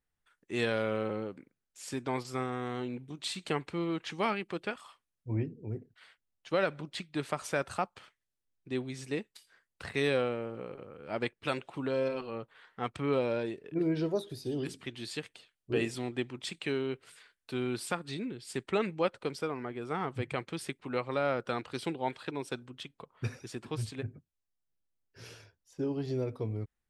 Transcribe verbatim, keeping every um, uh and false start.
Et euh, c'est dans un, une boutique un peu, tu vois, Harry Potter? Oui, oui. Tu vois, la boutique de farce et attrape des Weasley, très euh, avec plein de couleurs, euh, un peu euh, Oui, oui, je vois ce que c'est, oui. l'esprit du cirque. Ben, Oui. ils ont des boutiques euh, de sardines. C'est plein de boîtes comme ça dans le magasin avec un peu ces couleurs-là. T'as l'impression de rentrer dans cette boutique, quoi. Et c'est trop stylé. C'est original comme eux.